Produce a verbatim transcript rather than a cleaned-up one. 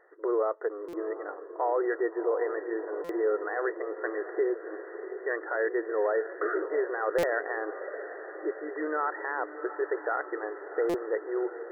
blew up, and you, you know, all your digital images and videos and everything from your kids and your entire digital life is now there. And if you do not have specific documents stating that you